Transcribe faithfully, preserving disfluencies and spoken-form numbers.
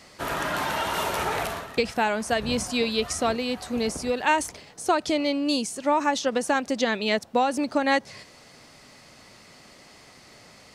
یک فرانسوی سی و یک ساله تونسی الاصل ساکن نیس راهش را به سمت جمعیت باز می کند